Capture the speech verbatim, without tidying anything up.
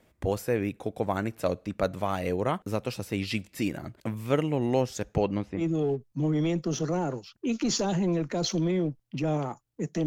posebi kokovanica od tipa dva eura, zato što se i živcina. Vrlo loše podnosi. Movimientos raros. Y quizás en el caso mío ya esté